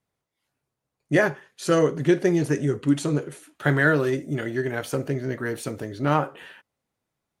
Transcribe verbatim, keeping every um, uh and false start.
Yeah. So the good thing is that you have boots on the f- primarily, you know, you're going to have some things in the grave, some things not.